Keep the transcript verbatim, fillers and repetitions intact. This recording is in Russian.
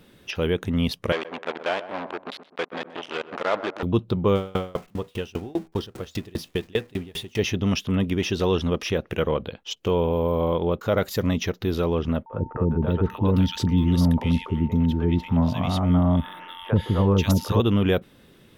человека не исправить никогда, и он будет наступать на эти же грабли. Как будто бы вот я живу уже почти тридцать пять лет, и я все чаще думаю, что многие вещи заложены вообще от природы, что вот характерные черты заложены от природы, даже склонность к удивительному, независимо, она часто заложена от природы, ну или от